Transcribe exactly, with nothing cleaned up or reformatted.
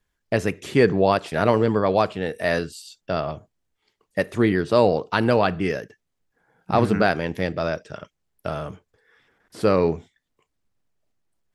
as a kid watching. I don't remember watching it as uh, at three years old. I know I did. I was mm-hmm. a Batman fan by that time. Um, so